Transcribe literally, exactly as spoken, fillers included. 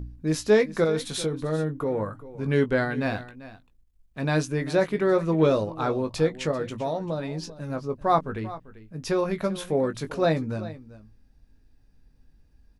The estate goes to Sir Bernard Gore, the new baronet, and as the executor of the will I will take charge of all moneys and of the property until he comes forward to claim them.